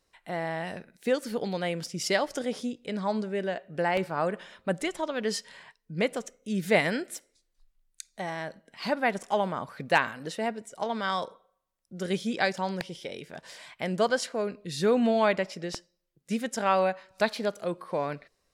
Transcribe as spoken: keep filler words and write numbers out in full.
Uh, veel te veel ondernemers die zelf de regie in handen willen blijven houden. Maar dit hadden we dus met dat event, uh, hebben wij dat allemaal gedaan. Dus we hebben het allemaal de regie uit handen gegeven. En dat is gewoon zo mooi dat je dus die vertrouwen, dat je dat ook gewoon